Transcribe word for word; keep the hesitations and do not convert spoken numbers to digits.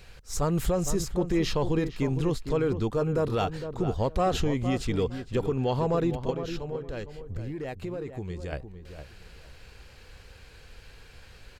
সান ফ্রান্সিসকোতে শহরের কেন্দ্রস্থলের দোকানদাররা খুব হতাশ হয়ে গিয়েছিল যখন মহামারীর পরের সময়টায় ভিড় একেবারে কমে যায়।